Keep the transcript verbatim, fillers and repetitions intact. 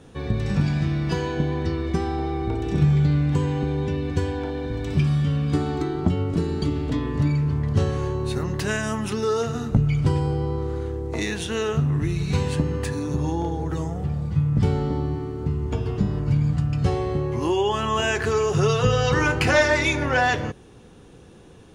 Sometimes love is a reason to hold on, blowing like a hurricane right now.